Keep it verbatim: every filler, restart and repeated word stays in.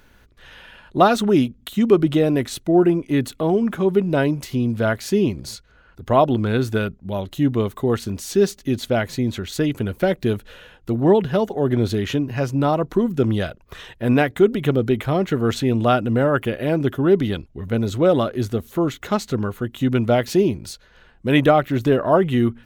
Last week, Cuba began exporting its own covid nineteen vaccines. The problem is that while Cuba, of course, insists its vaccines are safe and effective, the World Health Organization has not approved them yet. And that could become a big controversy in Latin America and the Caribbean, where Venezuela is the first customer for Cuban vaccines. Many doctors there argue